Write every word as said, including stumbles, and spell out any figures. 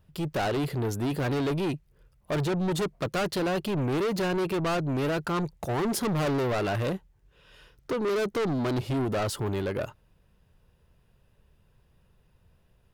की तारीख नजदीक आने लगी और जब मुझे पता चला कि मेरे जाने के बाद मेरा काम कौन संभालने वाला है, तो मेरा तो मन ही उदास होने लगा।